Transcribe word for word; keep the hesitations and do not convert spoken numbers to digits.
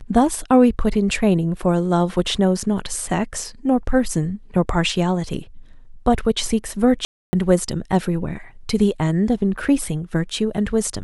Thus are we put in training for a love which knows not sex, nor person, nor partiality, but which seeks virtue and wisdom everywhere, to the end of increasing virtue and wisdom.